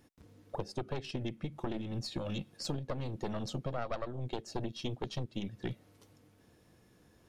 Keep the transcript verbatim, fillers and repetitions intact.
Questo pesce di piccole dimensioni solitamente non superava la lunghezza di cinque centimetri.